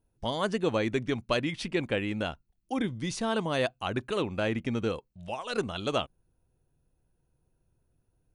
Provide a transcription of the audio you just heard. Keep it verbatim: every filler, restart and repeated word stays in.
പാചക വൈദഗ്ധ്യം പരീക്ഷിക്കാൻ കഴിയുന്ന ഒരു വിശാലമായ അടുക്കള ഉണ്ടായിരിക്കുന്നത് വളരെ നല്ലതാണ്.